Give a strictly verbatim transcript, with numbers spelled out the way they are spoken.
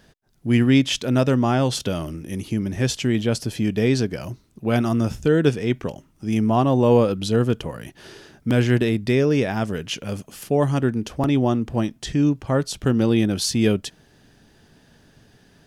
We reached another milestone in human history just a few days ago, when on the third of April, the Mauna Loa Observatory measured a daily average of four hundred twenty-one point two parts per million of C O two.